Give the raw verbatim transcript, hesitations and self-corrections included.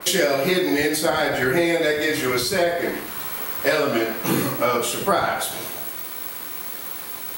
shell hidden inside your hand. That gives you a second element of surprise.